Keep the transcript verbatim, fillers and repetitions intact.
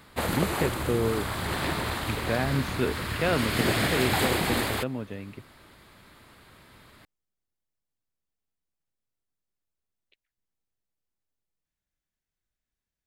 ठीक है तो ग्राम्स क्या मतलब एक बार खत्म हो जाएंगे।